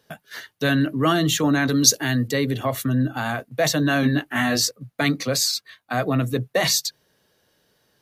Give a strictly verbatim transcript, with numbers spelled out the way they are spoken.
than Ryan Sean Adams and David Hoffman, uh, better known as Bankless, uh, one of the best